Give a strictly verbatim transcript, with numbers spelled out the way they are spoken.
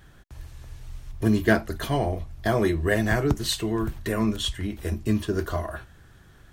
When he got the call, Allie ran out of the store, down the street, and into the car.